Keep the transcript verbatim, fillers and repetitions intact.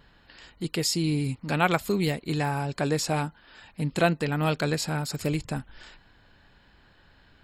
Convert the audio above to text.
y que si ganar la Zubia y la alcaldesa entrante, la nueva alcaldesa socialista,